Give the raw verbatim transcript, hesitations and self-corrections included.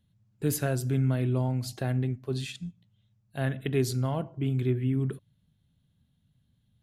This has been my long-standing position, and it is not being reviewed.